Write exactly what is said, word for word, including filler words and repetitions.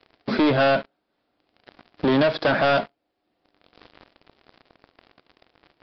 فيها لنفتح